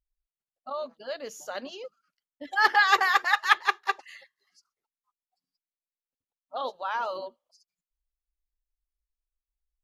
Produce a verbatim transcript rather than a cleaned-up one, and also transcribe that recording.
Oh, good. It's sunny. Oh, wow.